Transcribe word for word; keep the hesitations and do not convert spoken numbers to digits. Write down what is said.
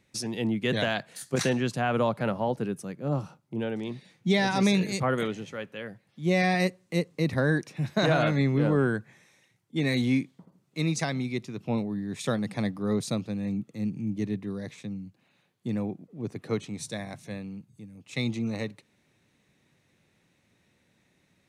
and, and you get yeah. that, but then just have it all kind of halted. It's like, oh, you know what I mean? Yeah, just, I mean, it, part of it was just right there. Yeah, it it, it hurt. Yeah, I mean, we yeah. were, you know, you anytime you get to the point where you're starting to kind of grow something and, and get a direction, you know, with the coaching staff and, you know, changing the head